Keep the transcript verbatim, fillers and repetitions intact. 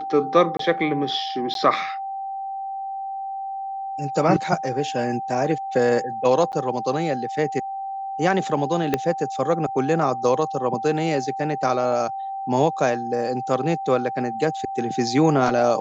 بتتضرب بشكل مش مش صح. انت معاك حق يا باشا. انت عارف آه، الدورات الرمضانيه اللي فاتت، يعني في رمضان اللي فات اتفرجنا كلنا على الدورات الرمضانيه، اذا كانت على مواقع الانترنت ولا كانت جت في التلفزيون على